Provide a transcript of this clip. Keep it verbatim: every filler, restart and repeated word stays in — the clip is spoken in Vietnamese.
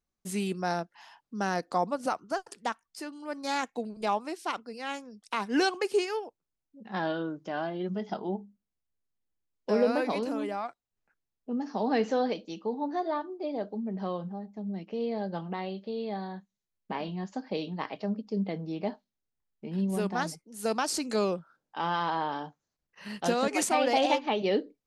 gì mà mà có một giọng rất đặc trưng luôn nha, cùng nhóm với Phạm Quỳnh Anh. À, Lương Bích Hữu. Ừ, trời ơi, Lương Bích Hữu. Ủa, Trời Lương Bích ơi, cái Hữu thời đó. Lương Bích Hữu hồi xưa thì chị cũng không thích lắm, thế là cũng bình thường thôi. Xong rồi cái ờ, gần đây cái ờ, bạn ờ, xuất hiện lại trong cái chương trình gì đó, tự nhiên The quên tên Mask, này. The Masked Singer. À, ờ Trời sao ơi, cái mà show thấy đấy thấy hát em hay dữ.